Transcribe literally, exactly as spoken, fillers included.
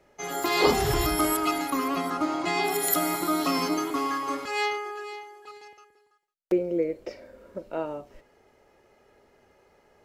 Being late. Uh,